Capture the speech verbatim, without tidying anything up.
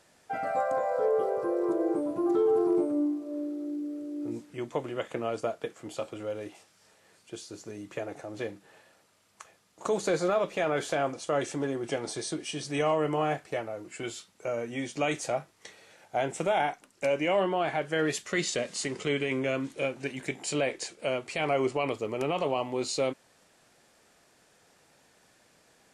And you'll probably recognise that bit from Supper's Ready, just as the piano comes in. Of course, there's another piano sound that's very familiar with Genesis, which is the R M I piano, which was uh, used later. And for that, uh, the R M I had various presets, including um, uh, that you could select. Uh, piano was one of them, and another one was um,